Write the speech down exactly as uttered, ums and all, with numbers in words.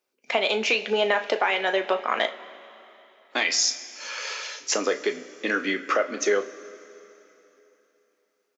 kind of intrigued me enough to buy another book on it. Nice. Sounds like good interview prep material.